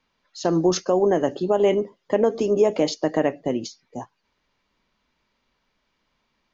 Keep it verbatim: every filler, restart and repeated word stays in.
Se'n busca una d'equivalent que no tingui aquesta característica.